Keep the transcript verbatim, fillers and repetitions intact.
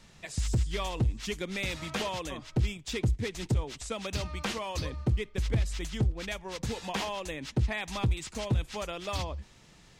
Y'allin', Jigga Man be ballin', leave chicks pigeon-toed, some of them be crawlin'. Get the best of you whenever I put my all in. Have mommies callin' for the Lord.